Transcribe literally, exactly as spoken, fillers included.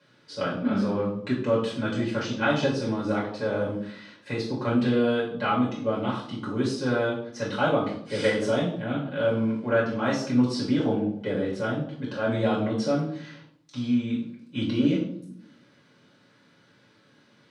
sein. Mhm. Also, gibt dort natürlich verschiedene Einschätzungen. Man sagt, ähm, Facebook könnte damit über Nacht die größte Zentralbank der Welt sein, ja, ähm, oder die meistgenutzte Währung der Welt sein mit drei Milliarden Nutzern. Die Idee